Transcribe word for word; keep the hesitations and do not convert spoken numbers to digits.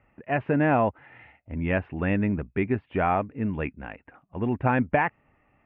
S N L, and yes, landing the biggest job in late night. A little time back